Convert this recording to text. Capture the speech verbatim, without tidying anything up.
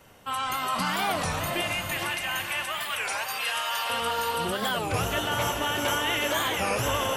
मोला पगला बनाए राखो।